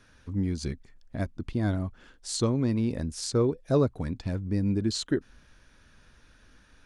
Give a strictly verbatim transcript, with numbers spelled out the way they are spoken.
of music at the piano. So many and so eloquent have been the descriptions